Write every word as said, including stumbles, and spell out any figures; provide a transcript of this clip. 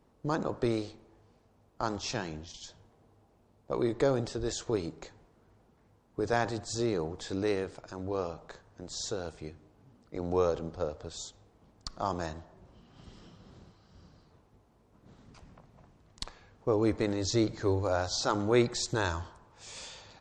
might not be unchanged, but we go into this week with added zeal to live and work and serve you in word and purpose. Amen. Well, we've been in Ezekiel uh, some weeks now,